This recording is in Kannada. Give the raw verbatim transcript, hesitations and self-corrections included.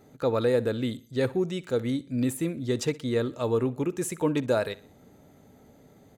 ವಲಯದಲ್ಲಿ ಯಹೂದಿ ಕವಿ ನಿಸಿಮ್ ಎಝೆಕಿಯೆಲ್ ಅವರು ಗುರುತಿಸಿಕೊಂಡಿದ್ದಾರೆ.